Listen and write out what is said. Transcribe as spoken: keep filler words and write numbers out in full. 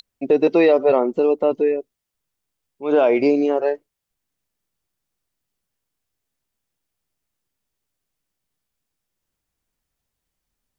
दे दे तो या फिर आंसर बता दो यार। मुझे आइडिया ही नहीं आ रहा है।